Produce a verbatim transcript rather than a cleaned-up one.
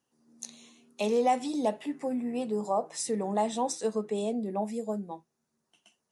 Elle est la ville la plus polluée d'Europe selon l'Agence européenne de l'environnement.